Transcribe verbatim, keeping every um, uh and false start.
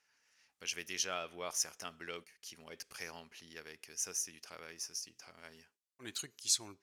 bah, je vais déjà avoir certains blocs qui vont être pré-remplis avec, heu, ça c'est du travail, ça c'est du travail. Les trucs qui sont